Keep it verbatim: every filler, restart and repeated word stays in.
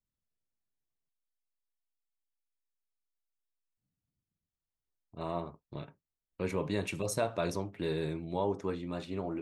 Ah, ouais. Ouais, je vois bien. Tu vois ça, par exemple, euh, moi ou toi, j'imagine, on le